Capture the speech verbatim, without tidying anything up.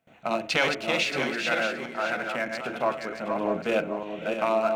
Uh, Taylor Kish, who you're going to have a chance to talk with in a little bit. Uh,